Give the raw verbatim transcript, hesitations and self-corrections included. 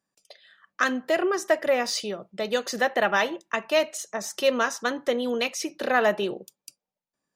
En termes de creació de llocs de treball, aquests esquemes van tenir un èxit relatiu.